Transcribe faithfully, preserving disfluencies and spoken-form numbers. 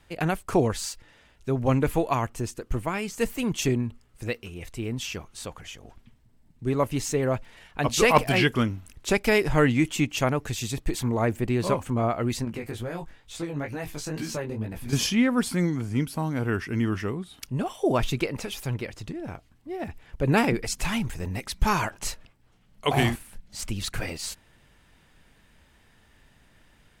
And of course, the wonderful artist that provides the theme tune for the A F T N show, soccer show. We love you, Sarah. And up check, to, up out, check out her YouTube channel, because she's just put some live videos oh. up from a, a recent gig as well. She's looking magnificent, does, sounding magnificent. Does she ever sing the theme song at her any of her shows? No, I should get in touch with her and get her to do that. Yeah. But now it's time for the next part okay. of Steve's quiz.